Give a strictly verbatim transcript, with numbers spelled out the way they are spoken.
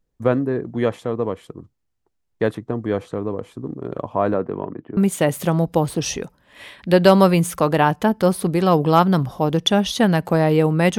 Ben de bu yaşlarda başladım. Gerçekten bu yaşlarda başladım. E, hala devam ediyor. Mi sestrom u Posušju. Do Domovinskog rata to su bila uglavnom hodočašća na koja je u među